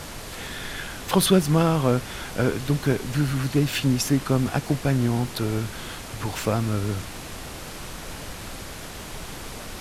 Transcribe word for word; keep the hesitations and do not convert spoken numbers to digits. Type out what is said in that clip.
Françoise Marr, euh, euh, donc euh, vous vous définissez comme accompagnante euh, pour femmes euh,